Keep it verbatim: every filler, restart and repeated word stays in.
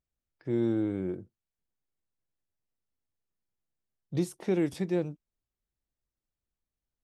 그 리스크를 최대한